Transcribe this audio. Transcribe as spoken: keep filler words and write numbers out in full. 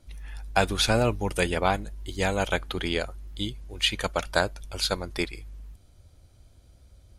Adossada al mur de llevant hi ha la rectoria i, un xic apartat, el cementiri.